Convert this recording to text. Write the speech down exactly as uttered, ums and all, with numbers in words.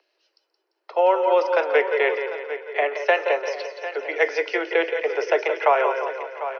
Thorne was convicted and sentenced to be executed in the second trial.